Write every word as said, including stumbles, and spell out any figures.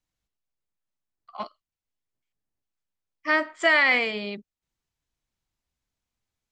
哦，他在